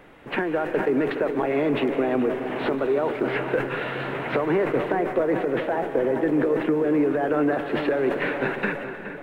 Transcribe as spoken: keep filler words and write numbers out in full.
It turned out that they mixed up my angiogram with somebody else's. So I'm here to thank Buddy for the fact that I didn't go through any of that unnecessary